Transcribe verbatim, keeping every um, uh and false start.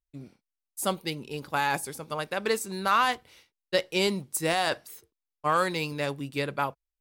something in class or something like that, but it's not the in-depth learning that we get about